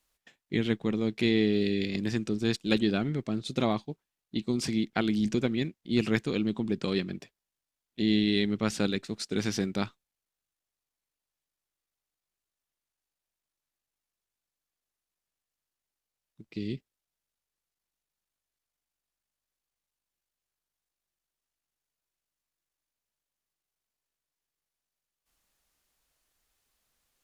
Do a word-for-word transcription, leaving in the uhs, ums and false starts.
Y recuerdo que en ese entonces le ayudaba a mi papá en su trabajo y conseguí alguito también y el resto él me completó obviamente. Y me pasé al Xbox trescientos sesenta. Ok.